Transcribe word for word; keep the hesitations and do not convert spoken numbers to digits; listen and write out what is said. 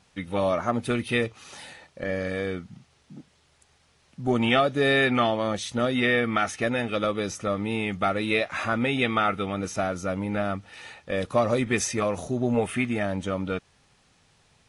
بزرگوار، همونطور که بنیاد ناآشنای مسکن انقلاب اسلامی برای همه مردمان سرزمینم کارهای بسیار خوب و مفیدی انجام داد.